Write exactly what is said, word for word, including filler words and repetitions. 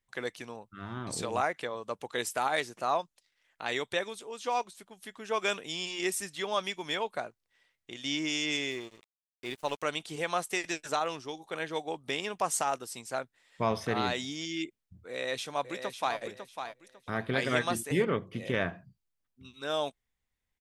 aqui no, Ah, no ô. celular, que é o da PokerStars e tal. Aí eu pego os, os jogos, fico, fico jogando. E esses dias um amigo meu, cara, ele ele falou pra mim que remasterizaram um jogo que ele jogou bem no passado, assim, sabe? Qual seria? Aí é, chama Breath of Fire. Ah, aquele é Aí aquele de remaster... tiro? O que que é? Não,